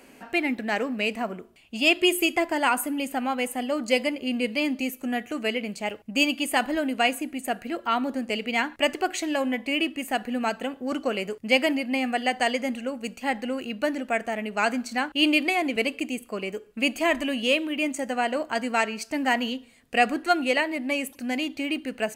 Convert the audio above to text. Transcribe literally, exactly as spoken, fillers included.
తప్పేనంటున్నారు మేధావులు. ఏపీ శీతాకాల అసెంబ్లీ సమావేశాల్లో జగన్ ఈ నిర్ణయం తీసుకున్నట్లు వెల్లడించారు. దీనికి సభలోని వైసీపీ సభ్యులు ఆమోదం తెలిపినా ప్రతిపక్షంలో ఉన్న టీడీపీ సభ్యులు మాత్రం ఊరుకోలేదు. జగన్ నిర్ణయం వల్ల తల్లిదండ్రులు, విద్యార్థులు ఇబ్బందులు పడతారని వాదించినా ఈ నిర్ణయాన్ని వెనక్కి తీసుకోలేదు. విద్యార్థులు ఏ మీడియం చదవాలో అది వారి ఇష్టం గానీ ప్రభుత్వం ఎలా నిర్ణయిస్తుందని టీడీపీ ప్రశ్న